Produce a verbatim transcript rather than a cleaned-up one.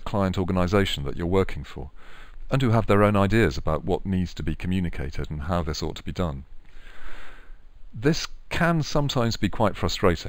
client organisation that you're working for, and who have their own ideas about what needs to be communicated and how this ought to be done. This can sometimes be quite frustrating.